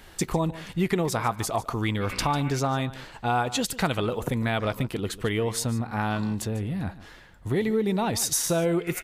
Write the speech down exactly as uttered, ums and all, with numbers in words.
one. You can also have this Ocarina of Time design. Uh, just kind of a little thing there, but I think it looks pretty awesome. And uh, yeah, really, really nice. So it's